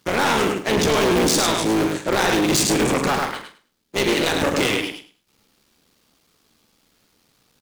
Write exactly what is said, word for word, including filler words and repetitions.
around enjoying himself riding this beautiful car. Maybe Lamborghini.